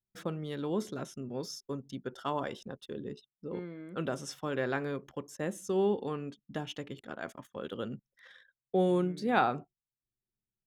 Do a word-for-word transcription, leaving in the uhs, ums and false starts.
von mir loslassen muss und die betrauere ich natürlich so. Mhm. Und das ist voll der lange Prozess so und da stecke ich grad einfach voll drin. Und Mhm. ja